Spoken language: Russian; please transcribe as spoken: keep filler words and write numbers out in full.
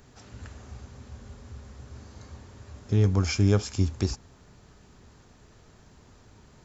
прибольшевские песни